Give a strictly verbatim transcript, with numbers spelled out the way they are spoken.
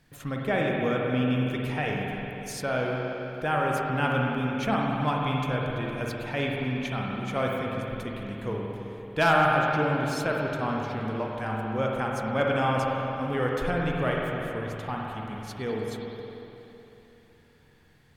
from a Gaelic word meaning the cave. So Dara's Navan Wing Chun might be interpreted as Cave Wing Chun, which I think is particularly cool. Dara has joined us several times during the lockdown for workouts and webinars, and we are eternally grateful for his timekeeping skills.